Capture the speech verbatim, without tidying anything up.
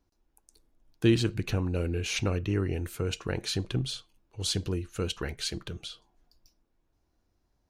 These have become known as Schneiderian first-rank symptoms, or simply first-rank symptoms.